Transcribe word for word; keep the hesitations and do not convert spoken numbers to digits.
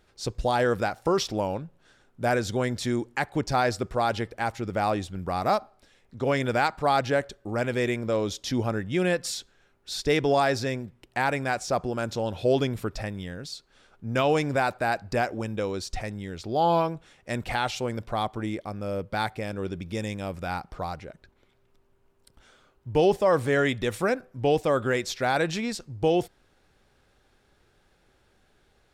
supplier of that first loan that is going to equitize the project after the value's been brought up, going into that project, renovating those two hundred units, stabilizing, adding that supplemental and holding for ten years, knowing that that debt window is ten years long and cash flowing the property on the back end or the beginning of that project. Both are very different. Both are great strategies. Both